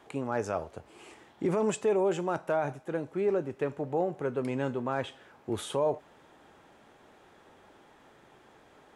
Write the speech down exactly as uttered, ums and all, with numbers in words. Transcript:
pouquinho mais alta. E vamos ter hoje uma tarde tranquila, de tempo bom, predominando mais o sol.